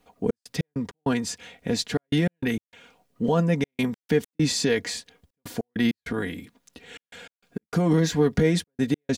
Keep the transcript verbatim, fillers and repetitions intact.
with ten points as Tri-Unity won the game fifty-six to forty-three. The Cougars were paced by the D S